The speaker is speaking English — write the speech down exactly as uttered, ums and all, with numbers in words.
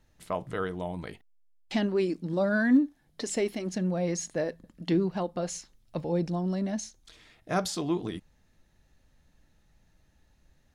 felt very lonely. Can we learn to say things in ways that do help us avoid loneliness? Absolutely.